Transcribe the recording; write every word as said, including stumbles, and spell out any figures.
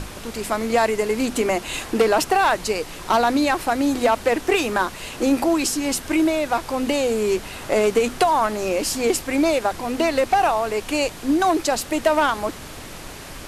Tutti i familiari delle vittime della strage, alla mia famiglia per prima, in cui si esprimeva con dei, eh, dei toni e si esprimeva con delle parole che non ci aspettavamo.